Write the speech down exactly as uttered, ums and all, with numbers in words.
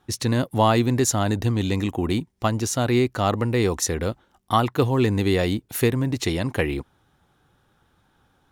യിസ്റ്റിന് വായുവിന്റെ സാന്നിധ്യമില്ലെങ്കിൽക്കൂടി പഞ്ചസാരയെ carbon dye oxide, alcohol എന്നിവയായി ferment ചെയ്യാൻ കഴിയും.